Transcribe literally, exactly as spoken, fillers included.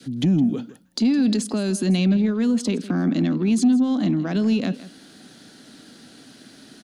Do. Do disclose the name of your real estate firm in a reasonable and readily